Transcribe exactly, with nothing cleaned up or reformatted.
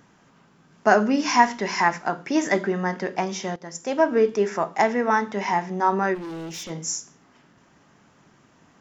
But we have to have a peace agreement to ensure the stability for everyone to have normal relations.